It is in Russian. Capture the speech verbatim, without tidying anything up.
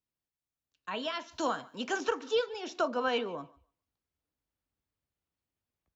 А я что, неконструктивные что говорю?